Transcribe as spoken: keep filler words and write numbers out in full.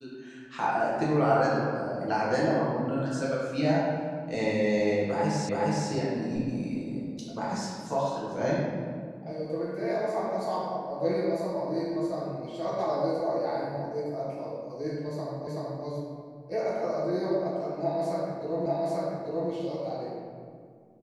حققت له العدالة العدالة رغم إن أنا السبب فيها، آآ باحس باحس يعني باحس بفخر فاهم؟ أيوه، طب أنت إيه مثلًا أصعب قضية مثلًا قضية مثلًا اشتغلت على قضية رأي عام وقضية قتل أو قضية مثلًا مثلًا نصب، إيه أتقل قضية وأتقل نوع مثلًا إجرام مثلًا إجرام اشتغلت عليه؟